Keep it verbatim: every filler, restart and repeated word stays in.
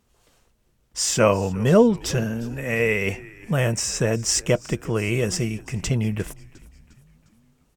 So Milton, eh? Lance said skeptically as he continued to